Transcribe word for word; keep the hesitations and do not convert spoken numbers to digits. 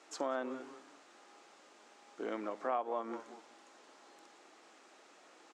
This one, boom, no problem.